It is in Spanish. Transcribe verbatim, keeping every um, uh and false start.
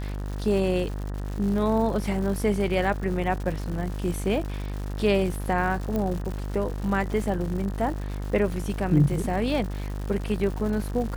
que no, o sea, no sé, sería la primera persona que sé que está como un poquito mal de salud mental, pero físicamente Ujú. está bien, porque yo conozco un